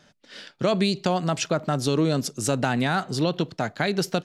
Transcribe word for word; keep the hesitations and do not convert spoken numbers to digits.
Robi to na przykład nadzorując zadania z lotu ptaka i dostarczając